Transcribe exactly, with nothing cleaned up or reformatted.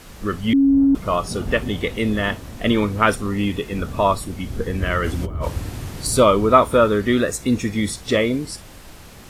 review podcast, so definitely get in there. Anyone who has reviewed it in the past will be put in there as well. So without further ado, let's introduce James.